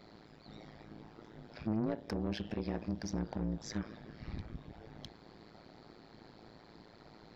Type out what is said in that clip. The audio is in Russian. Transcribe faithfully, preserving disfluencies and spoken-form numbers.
Мне тоже приятно познакомиться.